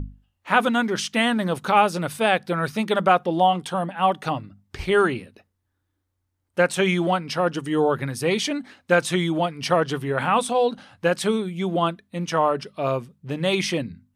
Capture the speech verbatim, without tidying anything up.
have an understanding of cause and effect and are thinking about the long-term outcome, period. That's who you want in charge of your organization. That's who you want in charge of your household. That's who you want in charge of the nation.